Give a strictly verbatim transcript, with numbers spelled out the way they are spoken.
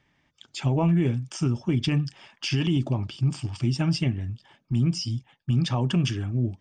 乔光岳，字惠贞，直隶广平府肥乡县人，民籍，明朝政治人物、